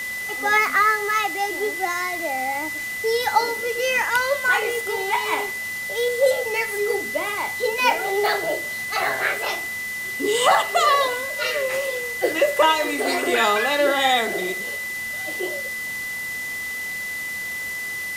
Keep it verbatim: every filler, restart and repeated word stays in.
But um, my baby brother, he over there, oh my God. He, he never knew back. He never knew me. I don't want to. This Kylie video, let her have it.